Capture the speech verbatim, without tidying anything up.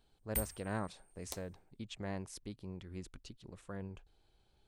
"Let us get out," they said, each man speaking to his particular friend.